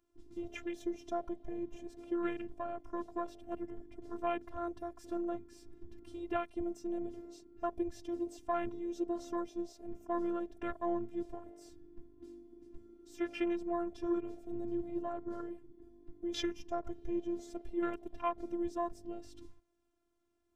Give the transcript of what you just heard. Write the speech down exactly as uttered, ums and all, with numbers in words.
Each research topic page is curated by a ProQuest editor to provide context and links to key documents and images, helping students find usable sources and formulate their own viewpoints. Searching is more intuitive in the new e-library. Research topic pages appear at the top of the results list,